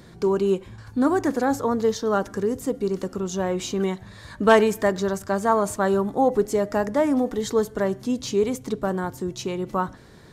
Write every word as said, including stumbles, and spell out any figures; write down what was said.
истории, но в этот раз он решил открыться перед окружающими. Борис также рассказал о своем опыте, когда ему пришлось пройти через трепанацию черепа.